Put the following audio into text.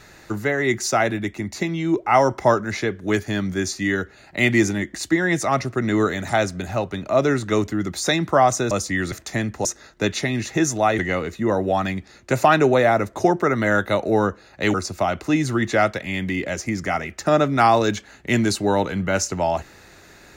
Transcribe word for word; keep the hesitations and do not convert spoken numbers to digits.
We're very excited to continue our partnership with him this year. Andy is an experienced entrepreneur and has been helping others go through the same process plus years of ten plus that changed his life ago. If you are wanting to find a way out of corporate America or a diversify, please reach out to Andy as he's got a ton of knowledge in this world. And best of all,